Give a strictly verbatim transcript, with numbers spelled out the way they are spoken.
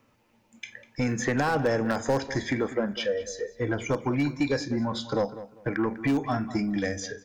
Ensenada era una forte filo francese e la sua politica si dimostrò per lo più anti-inglese.